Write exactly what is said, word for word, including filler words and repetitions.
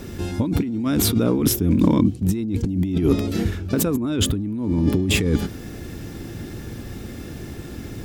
Он принимает с удовольствием, но денег не берет. Хотя знаю, что немного он получает.